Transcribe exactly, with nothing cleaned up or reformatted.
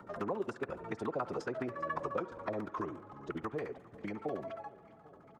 The role of the skipper is to look after the safety of the boat and crew, to be prepared, be informed,